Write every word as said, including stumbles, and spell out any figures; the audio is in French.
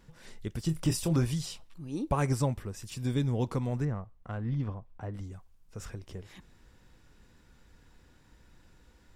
Et petite question de vie. Oui. Par exemple, si tu devais nous recommander un, un livre à lire, ça serait lequel ?